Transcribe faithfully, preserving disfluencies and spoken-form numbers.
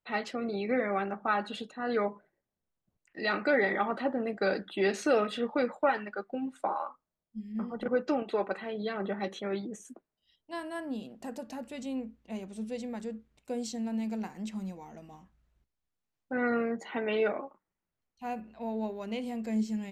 排球你一个人玩的话，就是它有两个人，然后他的那个角色是会换那个攻防，然后就嗯，会动作不太一样，就还挺有意思的。那那你他他他最近哎也不是最近吧，就更新了那个篮球，你玩了吗？嗯，还没有。他我我我那天更新了